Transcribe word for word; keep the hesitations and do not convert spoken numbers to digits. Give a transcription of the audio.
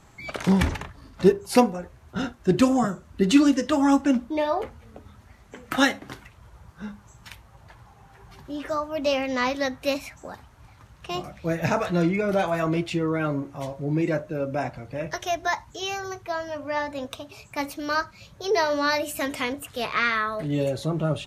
Oh, did somebody... The door! Did you leave the door open? No. What? You go over there and I look this way. Okay? Right. Wait, how about... No, you go that way. I'll meet you around... Uh, we'll meet at the back, okay? Okay, but you look on the road in case... Because, Mo, you know, Molly sometimes get out. Yeah, sometimes...